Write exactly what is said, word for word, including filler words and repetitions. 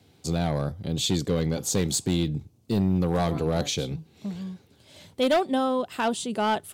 an hour, and she's going that same speed in the wrong, wrong direction. direction. Mm-hmm. They don't know how she got